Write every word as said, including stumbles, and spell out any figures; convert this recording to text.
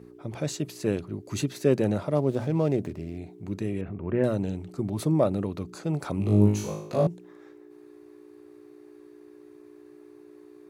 한 팔십 세 그리고 구십 세 되는 할아버지 할머니들이 무대 위에서 노래하는 그 모습만으로도 큰 감동을 주었던